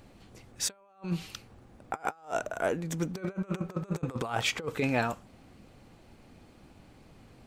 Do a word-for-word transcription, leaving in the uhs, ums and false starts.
So, um, uh, blah, stroking out.